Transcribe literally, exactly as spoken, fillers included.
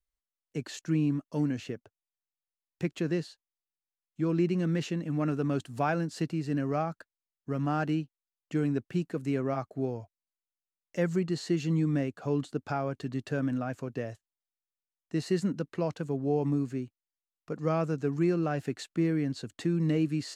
Extreme ownership. Picture this. You're leading a mission in one of the most violent cities in Iraq, Ramadi, during the peak of the Iraq War. Every decision you make holds the power to determine life or death. This isn't the plot of a war movie, but rather the real-life experience of two Navy